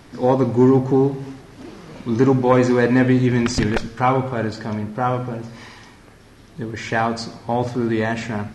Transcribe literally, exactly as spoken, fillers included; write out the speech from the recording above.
all the Gurukul, little boys who had never even seen, Prabhupada is coming, Prabhupada. There were shouts all through the ashram.